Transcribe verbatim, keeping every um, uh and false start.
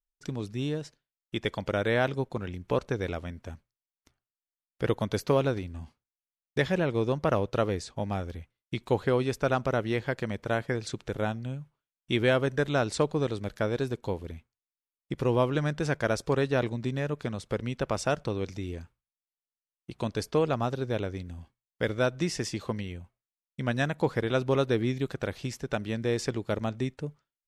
últimos días y te compraré algo con el importe de la venta. Pero contestó Aladino: deja el algodón para otra vez, oh madre, y coge hoy esta lámpara vieja que me traje del subterráneo y ve a venderla al zoco de los mercaderes de cobre, y probablemente sacarás por ella algún dinero que nos permita pasar todo el día. Y contestó la madre de Aladino: verdad dices, hijo mío, y mañana cogeré las bolas de vidrio que trajiste también de ese lugar maldito,